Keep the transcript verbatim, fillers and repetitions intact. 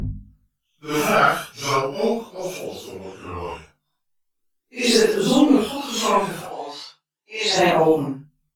De vraag zou ook als volgt worden kunnen worden. Is het zonder God gezorgd voor ons? Is hij open?